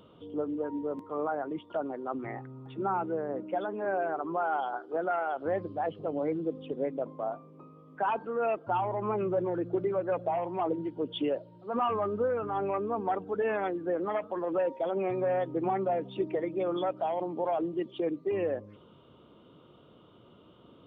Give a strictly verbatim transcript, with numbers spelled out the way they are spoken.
இந்த அழிச்சிட்டாங்க எல்லாமே. சின்ன அது கிழங்கு ரொம்ப விலை ரேட்டு ஜாஸ்தி தான் உயர்ந்துருச்சு ரேட். அப்போ காற்றுல தாவரமும் இந்த குடி வகை தாவரமும் அழிஞ்சு போச்சு. அதனால் வந்து நாங்கள் வந்து மறுபடியும் இது என்னடா பண்ணுறது, கிழங்கு எங்கே டிமாண்ட் ஆகிடுச்சு, கிடைக்கவில்லை, தாவரம் பூரா அழிஞ்சிருச்சுன்ட்டு